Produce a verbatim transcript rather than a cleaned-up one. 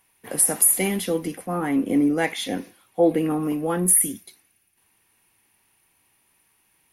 a substantial decline in election, holding only one seat.